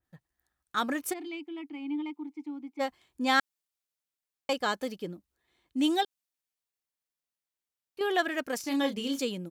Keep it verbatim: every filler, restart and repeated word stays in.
അമൃത്സറിലേക്കുള്ള ട്രെയിനുകളെക്കുറിച്ച് ചോദിച്ച് ഞാൻ കാത്തിരിക്കുന്നു. നിങ്ങൾ ബാക്കിയുള്ളവരുടെ പ്രശ്നങ്ങൾ ഡീൽ ചെയ്യുന്നു.